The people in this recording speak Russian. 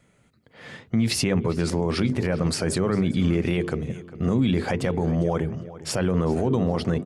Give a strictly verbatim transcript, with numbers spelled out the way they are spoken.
Не всем повезло жить рядом с озерами или реками, ну или хотя бы морем. Соленую воду можно